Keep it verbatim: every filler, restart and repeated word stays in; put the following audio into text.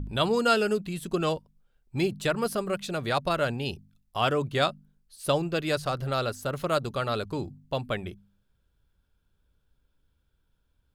నమూనాలను తీసుకునో మీ చర్మ సంరక్షణ వ్యాపారాన్ని ఆరోగ్య, సౌందర్య సాధనాల సరఫరా దుకాణాలకు పంపండి.